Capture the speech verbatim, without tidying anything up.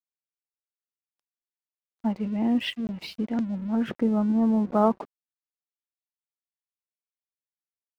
Hari benshi bashyira mu majwi bamwe mu bakoze